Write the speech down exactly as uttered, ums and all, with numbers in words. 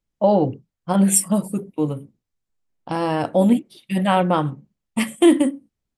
Oh, halı saha futbolu. Ee, onu hiç önermem.